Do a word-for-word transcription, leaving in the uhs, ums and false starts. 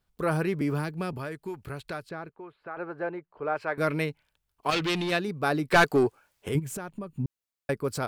प्रहरी विभागमा भएको भ्रष्टाचारको सार्वजनिक खुलासा गर्ने अल्बेनियाली बालिकाको हिंसात्मक मृत्यु भएको छ।